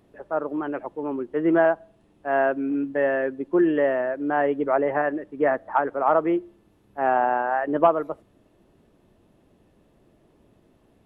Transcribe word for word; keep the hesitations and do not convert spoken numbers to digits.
رغم أن الحكومة ملتزمة بكل ما يجب عليها تجاه التحالف العربي. نظام البسط